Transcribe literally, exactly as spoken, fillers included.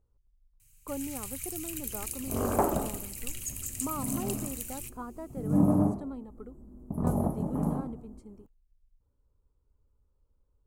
కొన్ని అవసరమైన డాక్యుమెంట్లు లేకపోవడంతో మా అమ్మాయి పేరిట ఖాతా తెరవడం కష్టమైనప్పుడు నాకు దిగులుగా అనిపించింది.